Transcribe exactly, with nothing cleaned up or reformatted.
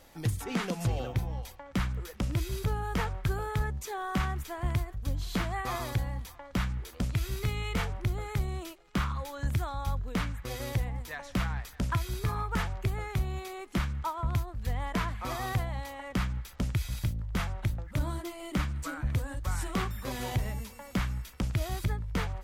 me see no more. Remember the good times that we shared. When you needed me, I was always there. That's right. I know I gave you all that I had. Running into work so bad. There's nothing